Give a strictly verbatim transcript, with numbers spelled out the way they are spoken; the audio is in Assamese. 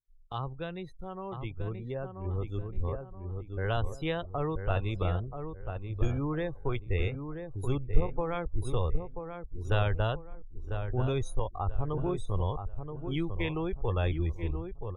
আফগানিস্তানৰ দীঘলীয়া গৃহযুদ্ধত ৰাছিয়া আৰু তালিবান দুয়োৰে সৈতে যুদ্ধ কৰাৰ পিছত জাৰ্দাদ ঊনৈশ আঠানব্বৈ চনত ইউকেলৈ পলাই গৈছিল।